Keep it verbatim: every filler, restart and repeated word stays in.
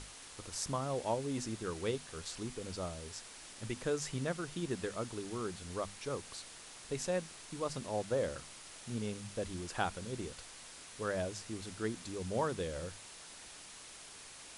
with a smile always either awake or asleep in his eyes, and because he never heeded their ugly words and rough jokes, they said he wasn't all there, meaning that he was half an idiot, whereas he was a great deal more there